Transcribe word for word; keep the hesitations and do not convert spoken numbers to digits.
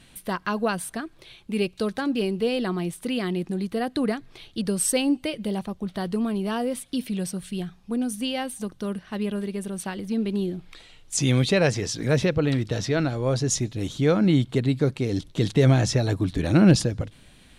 Está Aguasca, director también de la maestría en etnoliteratura y docente de la Facultad de Humanidades y Filosofía. Buenos días, doctor Javier Rodríguez Rosales, bienvenido. Sí, muchas gracias. Gracias por la invitación a Voces y Región, y qué rico que el, que el tema sea la cultura, ¿no? Nuestro departamento.